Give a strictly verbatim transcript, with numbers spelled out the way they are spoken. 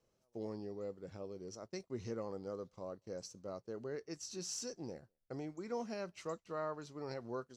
California, wherever the hell it is. I think we hit on another podcast about that, where it's just sitting there. I mean, we don't have truck drivers. We don't have workers